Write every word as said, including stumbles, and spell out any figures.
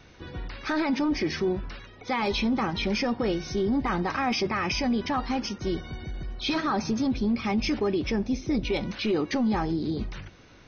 汤汉中指出，在全党全社会喜迎党的二十大胜利召开之际，写好习近平谈治国理政第四卷具有重要意义。